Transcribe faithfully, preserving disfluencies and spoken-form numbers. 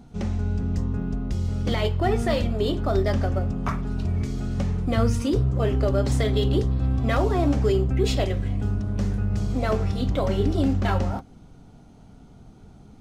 Likewise, I will make all the kebab. Now see, all kebabs are ready. Now I am going to shallow fry. Now heat oil in tawa.